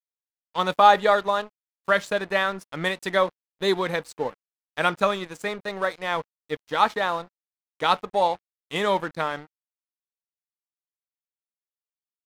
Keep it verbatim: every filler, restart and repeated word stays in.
on the five-yard line, fresh set of downs, a minute to go, they would have scored. And I'm telling you the same thing right now. If Josh Allen got the ball in overtime,